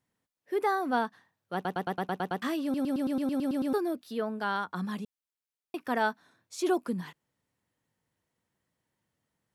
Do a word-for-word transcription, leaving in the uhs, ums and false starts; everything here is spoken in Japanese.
普段は太陽の気温があまりないから白くなる。